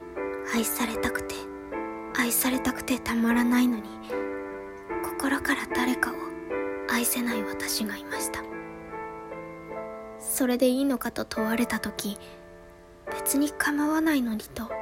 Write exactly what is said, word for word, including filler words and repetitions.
愛されたくて愛されたくてたまらないのに、心から誰かを愛せない私がいました。それでいいのかと問われたとき、別に構わないのにと